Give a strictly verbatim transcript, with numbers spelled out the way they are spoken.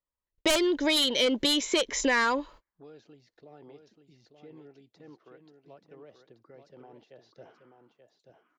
Ben Green in B six now. Worsley's climate is generally temperate like the rest of Greater Manchester.